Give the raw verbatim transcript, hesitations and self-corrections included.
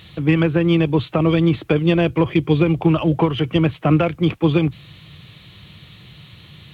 vymezení nebo stanovení zpevněné plochy pozemku na úkor, řekněme, standardních pozemků